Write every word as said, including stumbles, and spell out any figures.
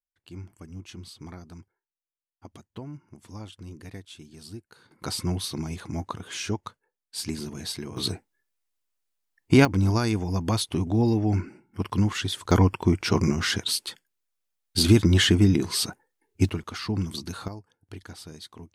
таким вонючим смрадом. А потом влажный горячий язык коснулся моих мокрых щек, слизывая слезы. Я обняла его лобастую голову, уткнувшись в короткую черную шерсть. Зверь не шевелился и только шумно вздыхал, прикасаясь к руке.